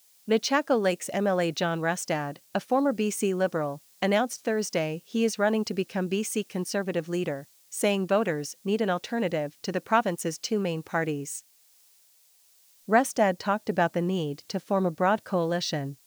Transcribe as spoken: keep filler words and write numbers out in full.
The Chaco Lakes M L A John Rustad, a former B C Liberal, announced Thursday he is running to become B C Conservative leader, saying voters need an alternative to the province's two main parties. Rustad talked about the need to form a broad coalition,